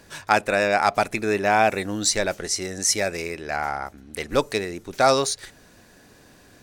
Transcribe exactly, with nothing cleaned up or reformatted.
A, tra- a partir de la renuncia a la presidencia de la, del bloque de diputados.